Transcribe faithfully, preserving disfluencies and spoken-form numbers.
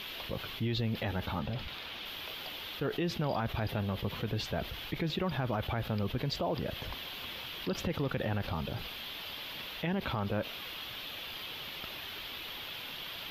Look, using Anaconda. There is no IPython notebook for this step, because you don't have IPython notebook installed yet. Let's take a look at Anaconda. Anaconda